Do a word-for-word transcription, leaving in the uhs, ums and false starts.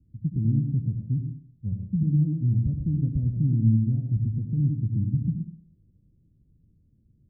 Surtout qu'au moment de sa sortie, alors petit bémol, on n'a pas trop eu d'apparition dans les médias et c'est sur scène qui se sont beaucoup